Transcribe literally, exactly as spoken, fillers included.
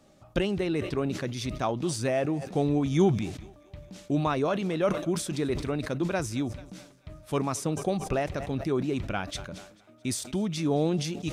Aprenda eletrônica digital do zero com o I U B, o maior e melhor curso de eletrônica do Brasil. Formação completa com teoria e prática. Estude onde e